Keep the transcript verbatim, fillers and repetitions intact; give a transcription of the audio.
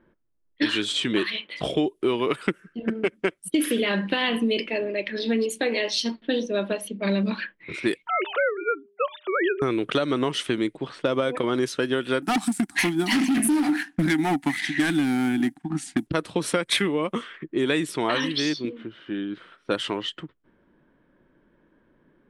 Et je suis mais Arrête. trop heureux. Euh, Tu sais, c'est la base, Mercadona. Quand je vais en Espagne, à chaque fois, je dois passer par là-bas. C'est ah, donc là maintenant je fais mes courses là-bas comme un espagnol, j'adore, c'est trop bien. Vraiment au Portugal, euh, les courses c'est pas trop ça, tu vois. Et là ils sont Ah, arrivés, donc ok. je suis- ça change tout.